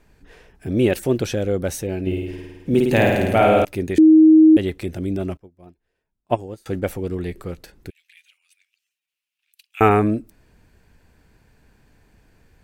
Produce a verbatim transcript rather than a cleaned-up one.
Miért fontos erről beszélni, mit tehetünk vállalatként és egyébként a mindennapokban ahhoz, hogy befogadó légkört tudjunk létrehozni. Um,